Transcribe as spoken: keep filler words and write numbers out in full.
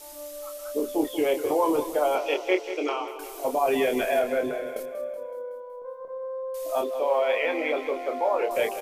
De socioekonomiska effekterna av vargen är väl alltså en helt uppenbar effekt.